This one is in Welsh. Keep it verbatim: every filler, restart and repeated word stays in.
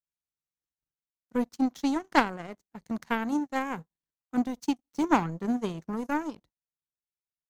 Rwyt ti'n trio'n galed ac yn canu'n dda, ond wyt ti dim ond yn ddeg mlwydd oed.